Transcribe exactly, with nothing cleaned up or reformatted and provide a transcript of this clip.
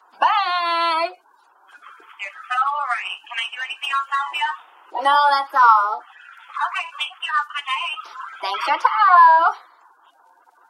Bye. You're so right. Can I do anything else, Althea? No, that's all. Okay, thank you. Have a good day. Thanks, Chantal.